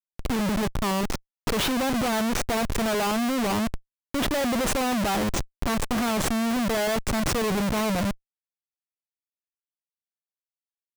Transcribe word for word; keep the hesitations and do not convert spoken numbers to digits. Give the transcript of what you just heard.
Kimberly called, so she went down the steps and along the walk, which led to the sandbars, past the houses and barracks and sort of environment.